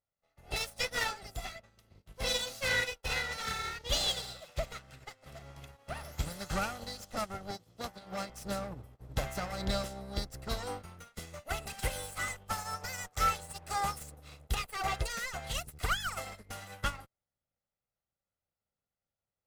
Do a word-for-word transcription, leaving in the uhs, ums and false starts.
Mister Goldenson, please shine down on me. When the ground is covered with fluffy white snow, that's how I know it's cold. When the trees are full of icicles, that's how I know it's cold.